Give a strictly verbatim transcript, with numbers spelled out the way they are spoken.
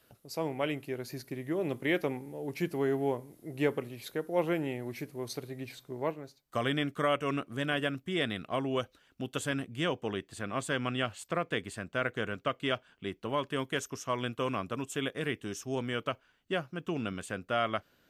самый маленький российский регион, но при этом, учитывая его geopolitiikkaa положение, учитывая стратегическую важность. Kaliningrad on Venäjän pienin alue, mutta sen geopoliittisen aseman ja strategisen tärkeyden takia liittovaltion keskushallinto on antanut sille erityishuomiota ja me tunnemme sen täällä.